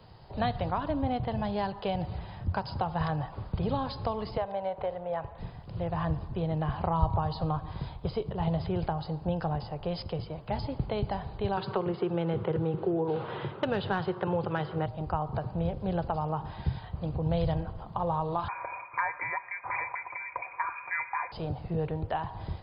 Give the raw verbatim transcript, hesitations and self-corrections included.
Näiden kahden menetelmän jälkeen katsotaan vähän tilastollisia menetelmiä, eli vähän pienenä raapaisuna, ja lähinnä siltä osin, minkälaisia keskeisiä käsitteitä tilastollisiin menetelmiin kuuluu, ja myös vähän sitten muutama esimerkin kautta, että millä tavalla niin kuin meidän alalla siinä hyödyntää.